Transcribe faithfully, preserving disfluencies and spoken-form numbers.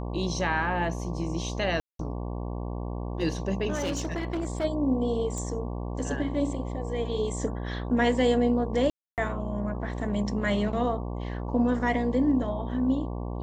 e já se desestressam. Eu super pensei. Ah, eu super pensei nisso. Eu super ah. pensei em fazer isso. Mas aí eu me mudei para um apartamento maior, com uma varanda enorme